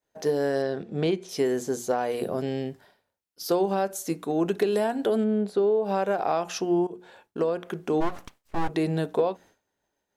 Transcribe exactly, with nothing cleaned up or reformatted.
de Mädchen se sei. Und so hat's die Gode gelernt und so hat er auch schon Leute gedopt, wo denen gar